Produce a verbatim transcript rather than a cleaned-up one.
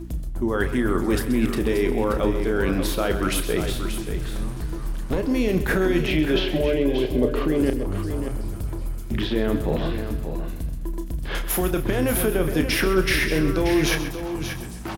who are here with me today or out there in cyberspace. Let me encourage you this morning with Macrina's example. For the benefit of the church and those